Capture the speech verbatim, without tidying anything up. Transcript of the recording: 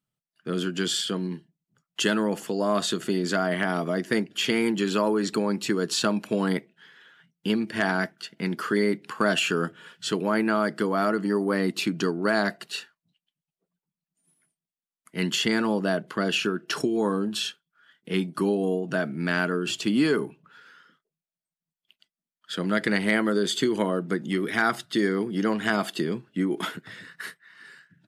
Those are just some general philosophies I have. I think change is always going to, at some point, impact and create pressure. So why not go out of your way to direct and channel that pressure towards a goal that matters to you? So I'm not going to hammer this too hard, but you have to, you don't have to, you